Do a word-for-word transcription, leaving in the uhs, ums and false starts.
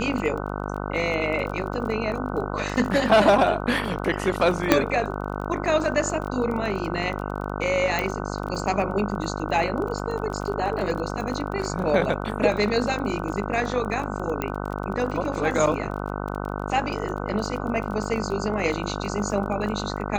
nível, é, eu também era um pouco. O que, que você fazia? Por, por causa dessa turma aí, né? É, aí você gostava muito de estudar. Eu não gostava de estudar, não. Eu gostava de ir pra escola, pra ver meus amigos e pra jogar vôlei. Então, o que, oh, que eu legal. fazia? Sabe, eu não sei como é que vocês usam aí. A gente diz em São Paulo, a gente diz que